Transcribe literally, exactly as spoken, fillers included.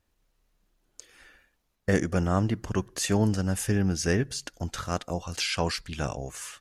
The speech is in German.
Er übernahm die Produktion seiner Filme selbst und trat auch als Schauspieler auf.